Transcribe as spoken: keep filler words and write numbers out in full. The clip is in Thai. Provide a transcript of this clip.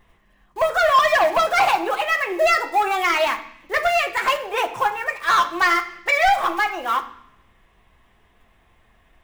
มึงก็รู้อยู่มึงก็เห็นอยู่ไอ้นั่นมันเบี้ยกับกูยังไงอะแล้วมึงยังจะให้เด็กคนนี้มันออกมาเป็นลูกของมันอีกเหรอ